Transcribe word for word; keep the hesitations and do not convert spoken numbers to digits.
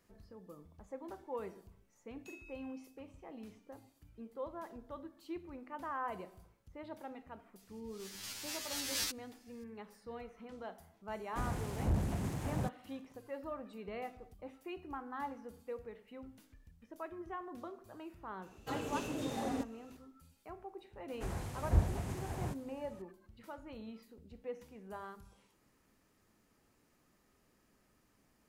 do seu banco. A segunda coisa, sempre tem um especialista em, toda, em todo tipo, em cada área, seja para mercado futuro, seja para investimentos em ações, renda variável, né? Renda fixa, tesouro direto. É feita uma análise do teu perfil. Você pode me dizer, ah, no banco também faz, mas eu acho que o acompanhamento é um pouco diferente. Agora, você não precisa ter medo de fazer isso, de pesquisar.